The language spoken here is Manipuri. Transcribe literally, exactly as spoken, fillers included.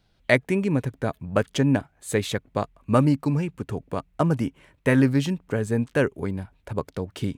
ꯑꯦꯛꯇꯤꯡꯒꯤ ꯃꯊꯛꯇ ꯕꯆꯆꯟꯅ ꯁꯩꯁꯛꯄ, ꯃꯃꯤ ꯀꯨꯝꯍꯩ ꯄꯨꯊꯣꯛꯄ ꯑꯃꯗꯤ ꯇꯦꯂꯤꯚꯤꯖꯟ ꯄ꯭ꯔꯖꯦꯟꯇꯔ ꯑꯣꯏꯅ ꯊꯕꯛ ꯇꯧꯈꯤ꯫